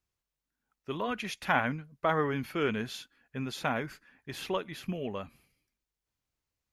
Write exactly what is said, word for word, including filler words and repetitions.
The largest town, Barrow-in-Furness, in the south, is slightly smaller.